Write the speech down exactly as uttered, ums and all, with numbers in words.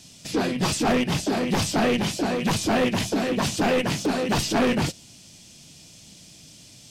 Shine, shine, shine, shine, shine, shine, shine, shine, shine, shine.